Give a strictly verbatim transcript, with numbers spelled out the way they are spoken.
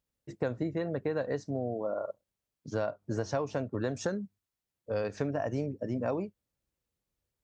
كان في فيلم كده اسمه ذا ذا شاوشانك ريديمشن. الفيلم ده قديم قديم قوي.